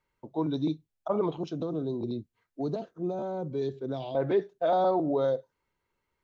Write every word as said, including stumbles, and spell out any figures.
كل دي قبل ما تخش الدوري الانجليزي، وداخله ب- في لعبتها و...